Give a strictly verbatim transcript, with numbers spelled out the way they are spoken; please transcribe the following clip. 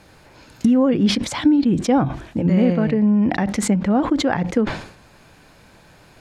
이월 이십삼일이죠. 네, 네. 멜버른 아트센터와 호주 아트